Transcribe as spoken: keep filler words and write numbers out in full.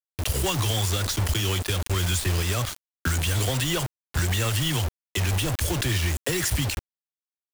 Trois grands axes prioritaires pour les Deux-Sévriens, le bien grandir, le bien vivre et le bien protéger. Elle explique.